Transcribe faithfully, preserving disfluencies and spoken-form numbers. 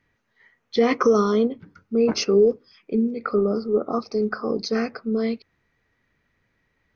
Jacqueline, Machel, and Nicholas were often called Jack, Mike,